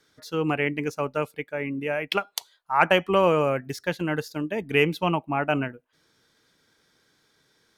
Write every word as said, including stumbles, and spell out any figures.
So, మరేంటి ఇంక south Africa, India ఇట్లా ఆ టైప్‌లో డిస్కషన్ నడుస్తుంటే గ్రేమ్స్ వన్ ఒక మాటన్నాడు.